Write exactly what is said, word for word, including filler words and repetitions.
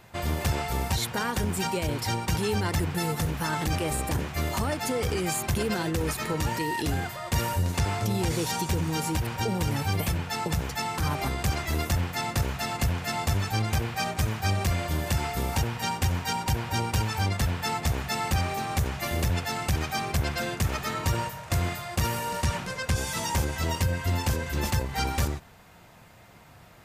Sparen Sie Geld. GEMA-Gebühren waren gestern. Heute ist gemalos punkt de. Die richtige Musik ohne Wenn und Aber.